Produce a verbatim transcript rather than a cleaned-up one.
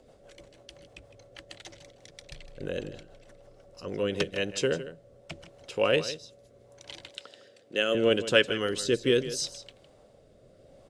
And then I'm going to hit enter twice. Now I'm going to type in my recipients.